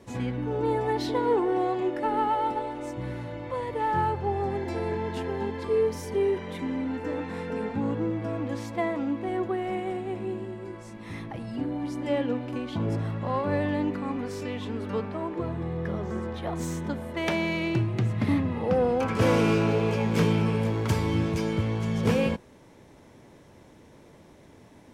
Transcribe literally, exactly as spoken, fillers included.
Locations, oil and conversations, but don't worry, cause it's just a phase. Oh baby, take